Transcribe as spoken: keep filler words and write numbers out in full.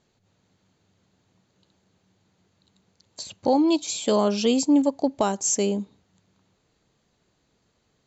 вспомнить все жизнь в оккупации